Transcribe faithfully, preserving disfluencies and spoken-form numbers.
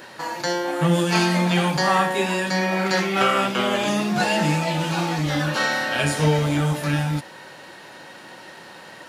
Put in your pocket an unknown penny. As for your friends.